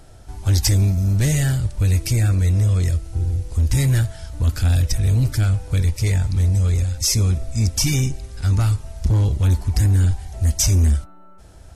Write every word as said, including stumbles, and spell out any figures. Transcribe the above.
Walitembea kuelekea maeneo ya kontena, wakateremka kuelekea maeneo ya C O E T ambapo walikutana na Tina.